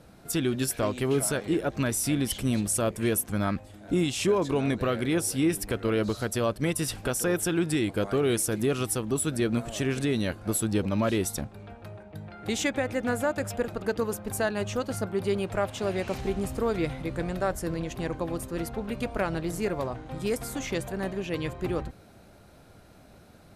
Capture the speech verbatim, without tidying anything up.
Те люди сталкиваются и относились к ним соответственно. И еще огромный прогресс есть, который я бы хотел отметить, касается людей, которые содержатся в досудебных учреждениях, в досудебном аресте. Еще пять лет назад эксперт подготовил специальный отчет о соблюдении прав человека в Приднестровье. Рекомендации нынешнее руководство республики проанализировало. Есть существенное движение вперед.